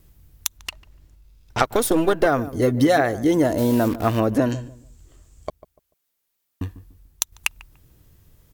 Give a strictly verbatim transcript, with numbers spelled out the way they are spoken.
Akosombodam ya bia yenya enam ahoden.